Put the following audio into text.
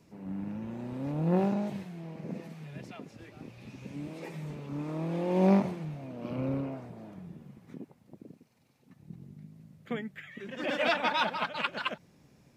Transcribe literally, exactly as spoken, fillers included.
Clink.